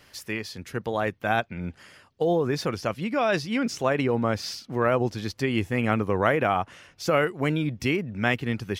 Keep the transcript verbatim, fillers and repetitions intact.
this and Triple Eight that and all of this sort of stuff. You guys, you and Slatey almost were able to just do your thing under the radar. So when you did make it into the